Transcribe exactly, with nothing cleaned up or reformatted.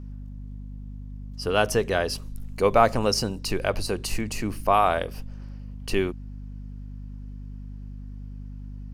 So that's it, guys. Go back and listen to episode two twenty-five to